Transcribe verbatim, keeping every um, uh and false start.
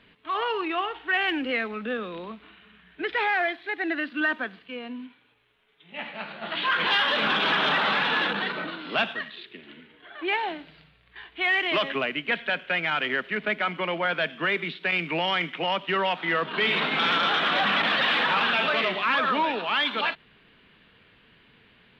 Oh, your friend here will do. Mister Harris, slip into this leopard skin. Leopard skin? Yes. Here it is. Look, lady, get that thing out of here. If you think I'm going to wear that gravy-stained loincloth, you're off of your beat. I'm not going to... I who? I ain't going to...